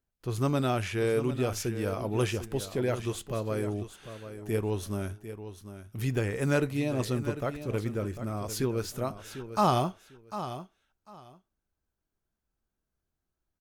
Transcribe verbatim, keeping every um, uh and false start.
To znamená, že ľudia sedia alebo ležia v posteliach, dospávajú tie rôzne výdaje energie, nazvem to tak, ktoré vydali na Silvestra. A, a